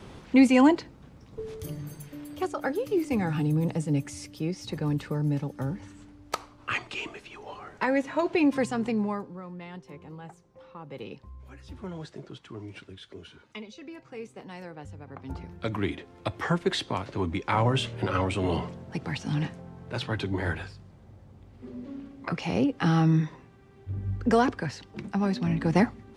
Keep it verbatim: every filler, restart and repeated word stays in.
New Zealand? Kessel, are you using our honeymoon as an excuse to go and tour Middle Earth? I'm game if you are. I was hoping for something more romantic and less hobbity. Why does everyone always think those two are mutually exclusive? And it should be a place that neither of us have ever been to. Agreed. A perfect spot that would be ours and ours alone. Like Barcelona? That's where I took Meredith. Okay, um, Galapagos. I've always wanted to go there.